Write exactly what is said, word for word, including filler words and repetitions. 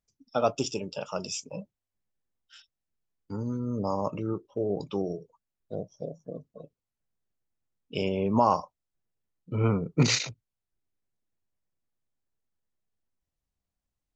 上がってきてるみたいな感じですね。うーん、なるほど。ほうほうほうほう。ええ、まあ、うん。